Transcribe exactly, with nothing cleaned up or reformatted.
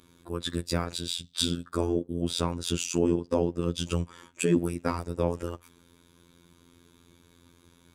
不过这个价值是至高无上的，是所有道德之中最伟大的道德。